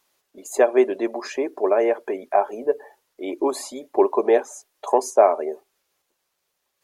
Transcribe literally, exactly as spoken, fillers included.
Il servait de débouché pour l'arrière-pays aride et aussi pour le commerce transsaharien.